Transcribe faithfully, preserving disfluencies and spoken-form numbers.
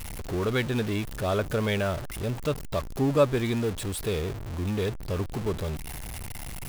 కూడబెట్టినది కాలక్రమేణా ఎంత తక్కువగా పెరిగిందో చూస్తే గుండె తరుక్కుపోతోంది.